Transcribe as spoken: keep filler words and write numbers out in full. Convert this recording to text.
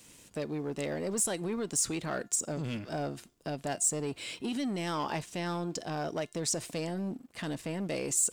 that we were there. And it was like we were the sweethearts of mm-hmm. of, of that city. Even now, I found uh, like there's a fan kind of fan base